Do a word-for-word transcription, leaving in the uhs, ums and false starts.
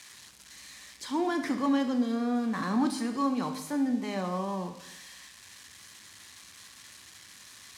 정말 그거 말고는 아무 즐거움이 없었는데요.